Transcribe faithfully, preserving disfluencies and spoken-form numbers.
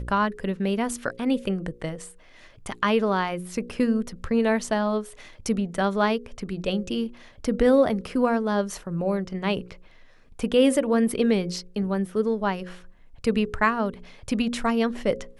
God could have made us for anything but this. To idolize, to coo, to preen ourselves, to be dove-like, to be dainty, to bill and coo our loves from morn to night, to gaze at one's image in one's little wife, to be proud, to be triumphant,